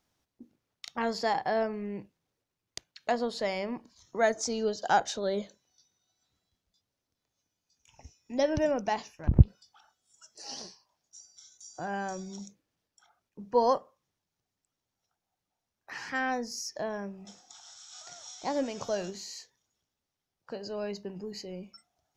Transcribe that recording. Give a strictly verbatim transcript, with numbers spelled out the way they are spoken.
as that um as I was saying, Red Sea was actually never been my best friend. Um, but has um hasn't been close because it's always been Blue Sea.